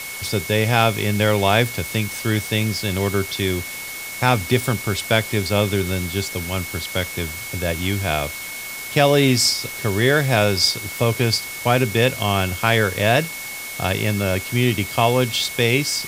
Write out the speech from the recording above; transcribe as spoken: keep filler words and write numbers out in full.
that they have in their life to think through things in order to have different perspectives other than just the one perspective that you have. Kelly's career has focused quite a bit on higher ed uh, in the community college space,